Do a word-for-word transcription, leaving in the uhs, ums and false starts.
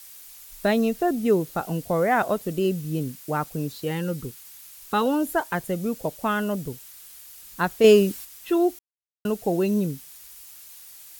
Banyimfa bio fa nkɔre a ɔtɔ de ebien wɔ akwanhyia no do. Fa wonsa atabiri kɔkwan no do. Afei, twu no kɔ w'enyim.